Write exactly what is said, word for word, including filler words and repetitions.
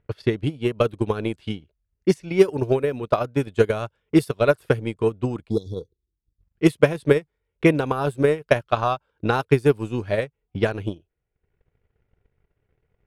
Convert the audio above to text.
طرف سے بھی یہ بدگمانی تھی، اس لیے انہوں نے متعدد جگہ اس غلط فہمی کو دور کیا ہے۔ اس بحث میں کہ نماز میں قہقہا ناقض وضو ہے یا نہیں۔